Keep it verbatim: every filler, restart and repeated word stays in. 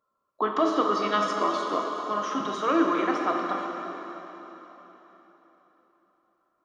Quel posto così nascosto, conosciuto solo a lui, era stato trafitto.